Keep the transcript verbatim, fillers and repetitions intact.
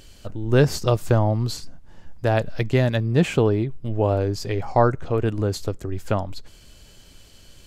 list of films that, again, initially was a hard-coded list of three films.